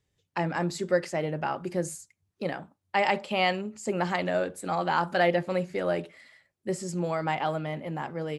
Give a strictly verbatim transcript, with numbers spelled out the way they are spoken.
I'm I'm super excited about because, you know, I, I can sing the high notes and all that, but I definitely feel like this is more my element in that really